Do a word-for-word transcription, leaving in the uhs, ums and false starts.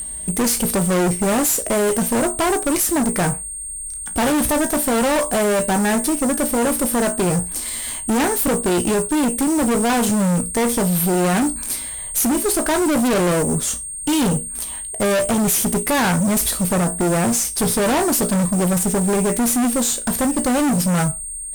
αιτήσεις και αυτοβοήθειας ε, τα θεωρώ πάρα πολύ σημαντικά. Παρ' όλα αυτά δεν τα θεωρώ ε, πανάκια και δεν τα θεωρώ αυτοθεραπεία. Οι άνθρωποι οι οποίοι τείνουν να διαβάζουν τέτοια βιβλία συνήθως το κάνουν για δύο λόγους. Ή ε, ενισχυτικά μιας ψυχοθεραπείας και χαιρόμαστε όταν έχουν διαβάσει τα βιβλία, γιατί συνήθως αυτό είναι και το ένιγμα